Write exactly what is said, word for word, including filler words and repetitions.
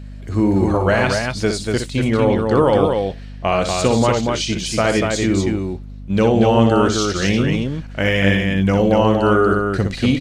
who harassed this fifteen-year-old girl uh, so much that she decided to no longer stream and no longer compete